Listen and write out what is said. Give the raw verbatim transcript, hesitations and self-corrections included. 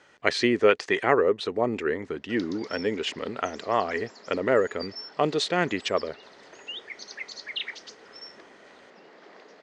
I see that the Arabs are wondering that you, an Englishman, and I, an American, understand each other.